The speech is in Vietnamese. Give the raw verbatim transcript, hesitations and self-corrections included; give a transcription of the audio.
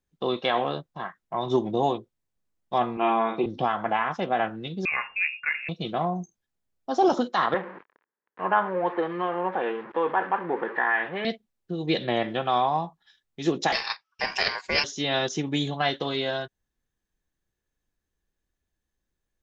tôi kéo thả nó dùng thôi. Còn ờ, thỉnh thoảng mà đá phải vào làm những cái gì thì nó nó rất là phức tạp ấy. Nó đang mua từ nó, nó phải tôi bắt bắt buộc phải cài hết thư viện nền cho nó. Ví dụ chạy xê pê bê hôm nay tôi ờ,